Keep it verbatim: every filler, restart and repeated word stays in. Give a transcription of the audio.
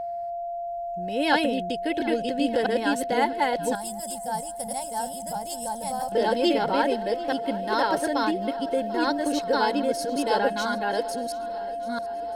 में अपनी टिकट मुलतवी करने आस्तै बुकिंग अधिकारी कन्नै बारी गल्लबात करने दे बाद इक नापसंदीदा ते नाखुशगवारी मसूस करा ना।